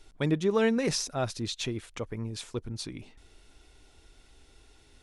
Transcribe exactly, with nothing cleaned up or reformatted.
"When did you learn this?" asked his chief, dropping his flippancy.